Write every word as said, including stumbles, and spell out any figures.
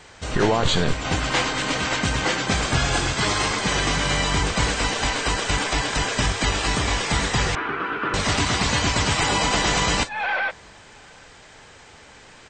You're watching it.